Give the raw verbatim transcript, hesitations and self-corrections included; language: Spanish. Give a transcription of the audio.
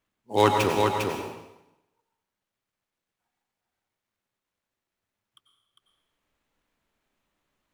ocho, ocho,